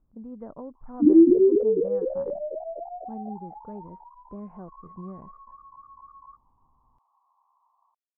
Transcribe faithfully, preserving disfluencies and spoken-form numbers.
Indeed, the old proverb is again verified. Where need is greatest, there help is nearest.